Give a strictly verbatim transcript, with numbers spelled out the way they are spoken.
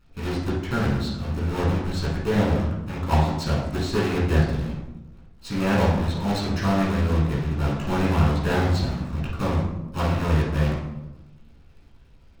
It is the terminus of the Northern Pacific Railroad and calls itself the City of Destiny. Seattle is also triangly located about twenty miles down south from Tacoma on Elliott Bay.